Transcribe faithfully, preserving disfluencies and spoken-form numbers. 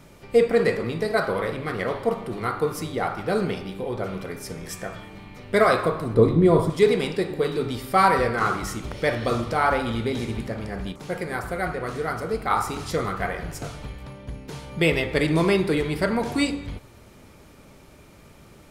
e prendete un integratore in maniera opportuna, consigliati dal medico o dal nutrizionista. Però ecco appunto il mio suggerimento è quello di fare le analisi per valutare i livelli di vitamina D, perché nella stragrande maggioranza dei casi c'è una carenza. Bene, per il momento io mi fermo qui.